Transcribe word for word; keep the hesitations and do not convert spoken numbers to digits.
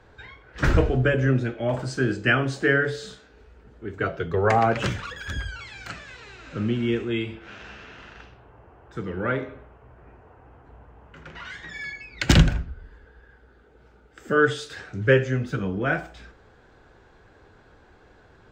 A couple bedrooms and offices downstairs. We've got the garage immediately to the right. First bedroom to the left.